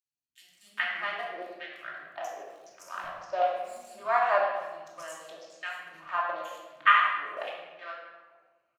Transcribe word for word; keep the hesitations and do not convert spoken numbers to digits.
I'm kind of losing track as it takes a while. So you are having moments when it's just happening at you, and you're like,